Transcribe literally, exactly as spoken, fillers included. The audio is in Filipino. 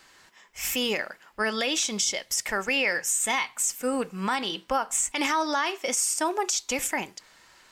Fear, relationships, career, sex, food, money, books, and how life is so much different.